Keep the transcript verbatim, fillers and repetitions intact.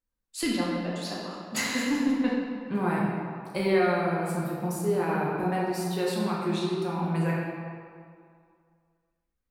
C'est bien de pas tout savoir. Ouais et heu, ça me fait penser à pas mal de situations, moi, que j'ai eues dans mes ac